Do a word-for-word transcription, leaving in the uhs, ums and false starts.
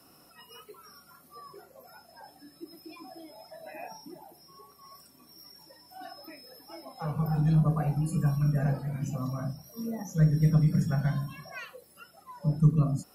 Alhamdulillah Bapak Ibu sudah mendarat dengan selamat. Selanjutnya kami persilakan untuk langsung.